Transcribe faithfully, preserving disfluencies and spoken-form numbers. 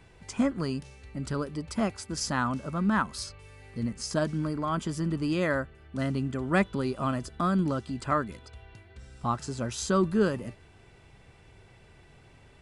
intently until it detects the sound of a mouse. Then it suddenly launches into the air, landing directly on its unlucky target. Foxes are so good at